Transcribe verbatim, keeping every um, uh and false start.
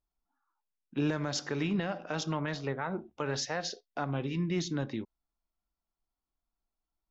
La mescalina és només legal per a certs amerindis natius.